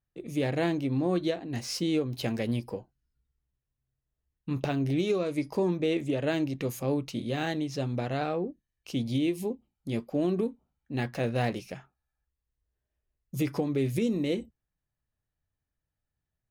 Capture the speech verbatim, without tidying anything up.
vya rangi moja na sio mchanganyiko. Mpangilio wa vikombe vya rangi tofauti, yaani zambarau, kijivu, nyekundu na kadhalika. Vikombe vinne